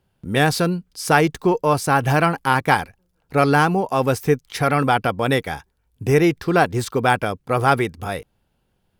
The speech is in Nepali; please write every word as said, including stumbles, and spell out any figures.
म्यासन साइटको असाधारण आकार र लामो अवस्थित क्षरणबाट बनेका धेरै ठुला ढिस्कोबाट प्रभावित भए।